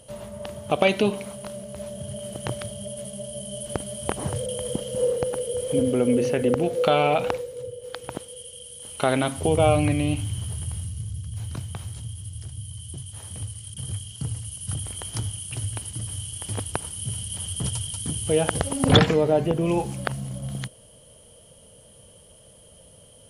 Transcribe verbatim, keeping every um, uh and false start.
Apa itu? Ini belum bisa dibuka karena kurang ini. Oh ya, kita keluar aja dulu.